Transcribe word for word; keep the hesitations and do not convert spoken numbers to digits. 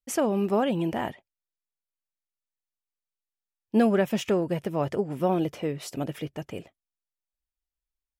Så om var ingen där. Nora förstod att det var ett ovanligt hus de hade flyttat till.